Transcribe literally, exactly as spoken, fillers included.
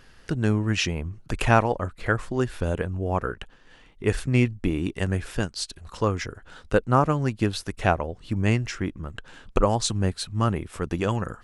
The new regime, the cattle are carefully fed and watered, if need be in a fenced enclosure that not only gives the cattle humane treatment but also makes money for the owner.